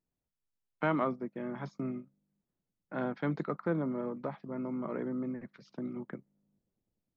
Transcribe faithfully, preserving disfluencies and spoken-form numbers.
فاهم قصدك، يعني حاسس ان آه، فهمتك اكتر لما وضحت بقى ان هم قريبين منك في السن وكده.